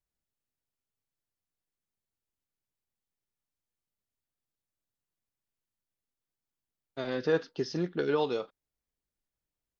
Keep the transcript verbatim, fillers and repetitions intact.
Evet, evet, kesinlikle öyle oluyor.